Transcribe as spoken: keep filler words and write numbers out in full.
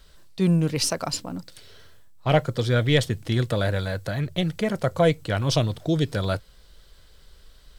tynnyrissä kasvanut. Harakka tosiaan viestitti Iltalehdelle, että en, en kerta kaikkiaan osannut kuvitella, että